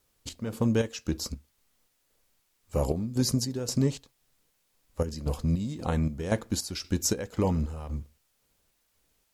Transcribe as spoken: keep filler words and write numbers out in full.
nicht mehr von Bergspitzen. Warum wissen Sie das nicht? Weil Sie noch nie einen Berg bis zur Spitze erklommen haben.